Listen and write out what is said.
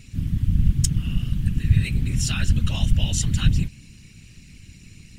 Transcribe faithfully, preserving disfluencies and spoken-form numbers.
They can be the size of a golf ball, sometimes even